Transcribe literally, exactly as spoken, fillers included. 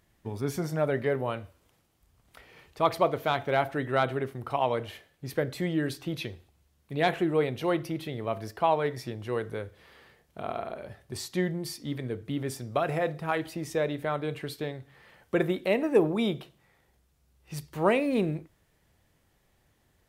This is another good one. Talks about the fact that after he graduated from college, he spent two years teaching. And he actually really enjoyed teaching. He loved his colleagues. He enjoyed the, uh, the students, even the Beavis and Butthead types he said he found interesting. But at the end of the week, his brain